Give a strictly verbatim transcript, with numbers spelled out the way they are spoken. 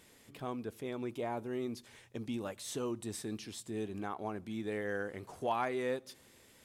come to family gatherings and be like so disinterested and not want to be there and quiet.